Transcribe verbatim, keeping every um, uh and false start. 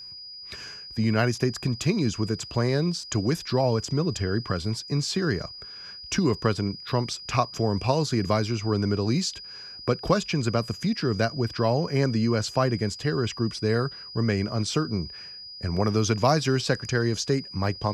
The United States continues with its plans to withdraw its military presence in Syria. Two of President Trump's top foreign policy advisors were in the Middle East, but questions about the future of that withdrawal and the U S fight against terrorist groups there remain uncertain. And one of those advisors, Secretary of State Mike Pompeo,